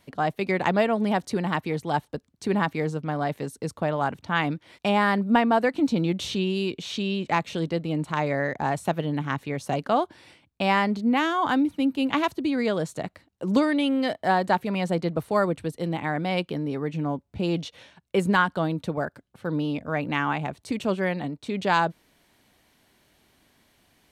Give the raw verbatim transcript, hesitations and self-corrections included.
I figured I might only have two and a half years left, but two and a half years of my life is is quite a lot of time. And my mother continued. She she actually did the entire uh, seven and a half year cycle. And now I'm thinking I have to be realistic. Learning uh, Daf Yomi as I did before, which was in the Aramaic, in the original page, is not going to work for me right now. I have two children and two jobs.